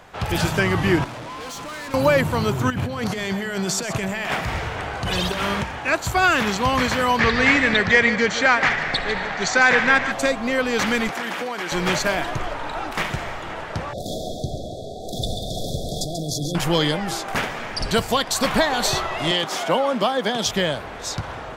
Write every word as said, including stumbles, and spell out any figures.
It's a thing of beauty. They're straying away from the three-point game here in the second half. And um, that's fine as long as they're on the lead and they're getting good shots. They've decided not to take nearly as many three-pointers in this half. Thomas against Williams. Deflects the pass. It's stolen by Vasquez.